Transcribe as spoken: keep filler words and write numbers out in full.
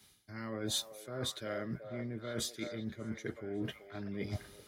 Howard's first term, university income tripled and the